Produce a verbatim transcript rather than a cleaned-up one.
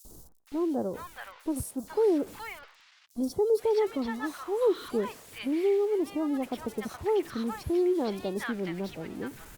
なんだろう。なんかすっごい、めちゃめちゃなんか、ハワイって、全然今まで空見なかったけど、ハワイってめっちゃいいな、みたいな気分になったのね。